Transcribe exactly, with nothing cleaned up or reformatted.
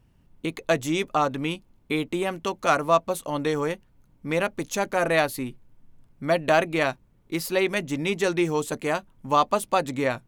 ਇੱਕ ਅਜੀਬ ਆਦਮੀ A T M ਤੋਂ ਘਰ ਵਾਪਸ ਆਉਂਦੇ ਹੋਏ ਮੇਰਾ ਪਿੱਛਾ ਕਰ ਰਿਹਾ ਸੀ। ਮੈਂ ਡਰ ਗਿਆ ਇਸ ਲਈ ਮੈਂ ਜਿੰਨੀ ਜਲਦੀ ਹੋ ਸਕਿਆ ਵਾਪਸ ਭੱਜ ਗਿਆ।